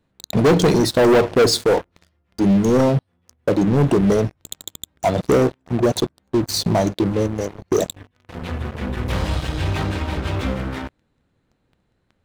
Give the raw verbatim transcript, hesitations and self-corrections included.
I'm going to install WordPress for the new for the new domain, and here I'm going to put my domain name here.